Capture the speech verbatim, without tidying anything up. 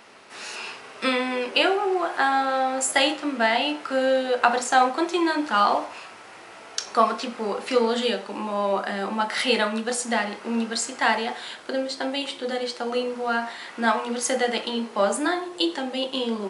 Hum, eu uh, sei também que a versão continental, como tipo filologia, como uh, uma carreira universitária, universitária, podemos também estudar esta língua na Universidade em Poznań e também em Lubin.